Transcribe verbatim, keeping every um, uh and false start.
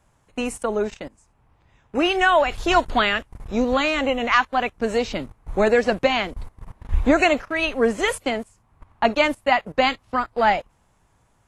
these solutions. We know at Heel Plant, you land in an athletic position where there's a bend. You're going to create resistance against that bent front leg.